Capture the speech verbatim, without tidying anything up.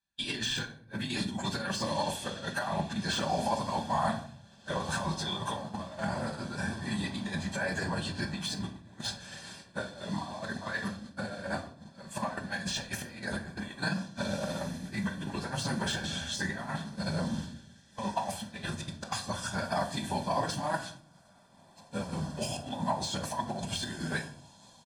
Wie is, wie is Doekle Terpstra of uh, Karel Pietersen of wat dan ook maar. Ja, want het gaat natuurlijk om uh, je identiteit en wat je de diepste bedoelt. Uh, maar laat ik maar even uh, vanuit mijn cv herinneren. Uh, ik ben Doekle Terpstra, ik ben zesenzestig jaar. Uh, vanaf negentien tachtig uh, actief op de arbeidsmarkt. Uh, begonnen als uh, vakbondsbestuurder.